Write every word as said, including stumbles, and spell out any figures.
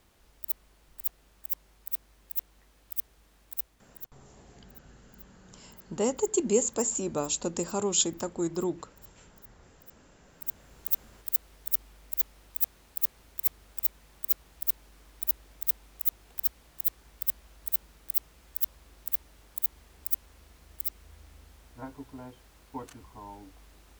да это тебе спасибо что ты хороший такой друг Draco Clash Portugal